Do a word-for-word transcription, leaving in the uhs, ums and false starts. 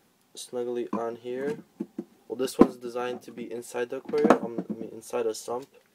snugly on here. Well, this one's designed to be inside the aquarium, I mean inside a sump.